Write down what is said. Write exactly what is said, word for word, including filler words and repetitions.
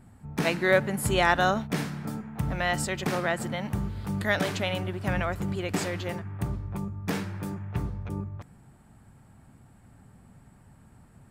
I grew up in Seattle. I'm a surgical resident, currently training to become an orthopedic surgeon.